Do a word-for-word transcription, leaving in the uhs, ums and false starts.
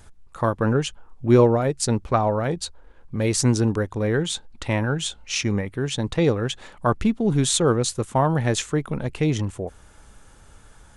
carpenters, wheelwrights and plowwrights, masons and bricklayers, tanners, shoemakers, and tailors are people whose service the farmer has frequent occasion for.